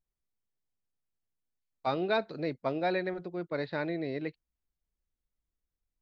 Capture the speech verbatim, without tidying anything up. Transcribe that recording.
पंगा तो नहीं, पंगा लेने में तो कोई परेशानी नहीं है, लेकिन